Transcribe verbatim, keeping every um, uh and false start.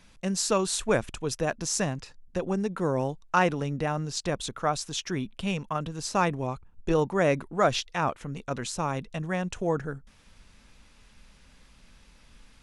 And so swift was that descent that when the girl, idling down the steps across the street, came onto the sidewalk, Bill Gregg rushed out from the other side and ran toward her.